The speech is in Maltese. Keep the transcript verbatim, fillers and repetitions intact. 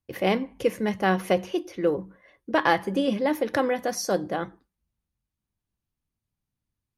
Ifhem kif meta fetħitlu baqgħet dieħla fil-kamra tas-sodda.